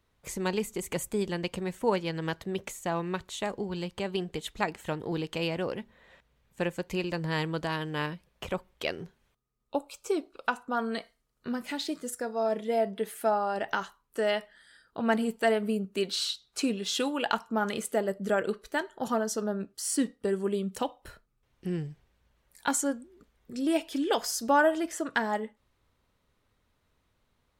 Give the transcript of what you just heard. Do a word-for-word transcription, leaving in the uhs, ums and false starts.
maximalistiska stilen det kan vi få genom att mixa och matcha olika vintageplagg från olika eror. För att få till den här moderna krocken. Och typ att man, man kanske inte ska vara rädd för att eh, om man hittar en vintage tyllkjol att man istället drar upp den och har den som en supervolymtopp. Mm. Alltså, lek loss. Bara det liksom är